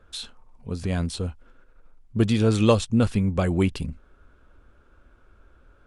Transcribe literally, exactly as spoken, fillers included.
was the answer, but it has lost nothing by waiting.